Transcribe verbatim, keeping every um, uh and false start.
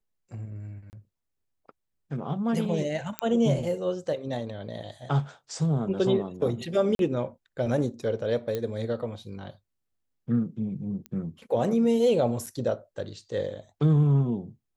うん。でもあんまり、でもね、あんまりね、映うん。像自体見ないのよね。あ、そうなんだ、本当にそうそうなんだ。一番見るのが何って言われたら、やっぱりでも映画かもしれない。うんうんうんうん。結構アニメ映画も好きだったりして、うんうんうん。